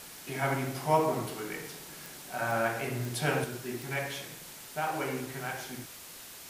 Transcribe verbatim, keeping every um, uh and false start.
if you have any problems with it uh, in terms of the connection. That way you can actually